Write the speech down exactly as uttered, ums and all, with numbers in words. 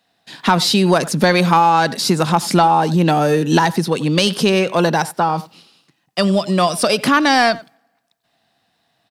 how she works very hard. She's a hustler, you know, life is what you make it, all of that stuff and whatnot. So it kind of,